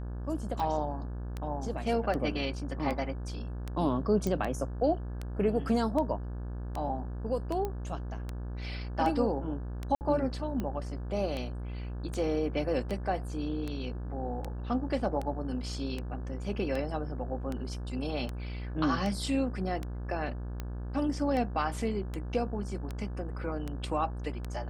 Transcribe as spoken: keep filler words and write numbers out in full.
그건 진짜 맛있어. 어, 어, 진짜 맛있어. 새우가 그건. 되게 진짜 달달했지. 어, 그거 진짜 맛있었고, 그리고 음. 그냥 허거. 어, 그것도 좋았다. 나도 그리고, 허거를 음. 처음 먹었을 때, 이제 내가 여태까지 뭐 한국에서 먹어본 음식, 아무튼 세계 여행하면서 먹어본 음식 중에 음. 아주 그냥, 그러니까 평소에 맛을 느껴보지 못했던 그런 조합들 있잖아.